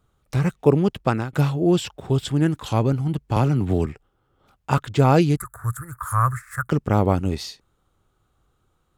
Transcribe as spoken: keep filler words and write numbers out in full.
ترک كورمُت پناہ گاہ اوس كھوژوٕنین خوابن ہُند پالن وول ، اكھ جاے ییتہِ كھوژوٕنہِ خواب شكل پراوان ٲسۍ ۔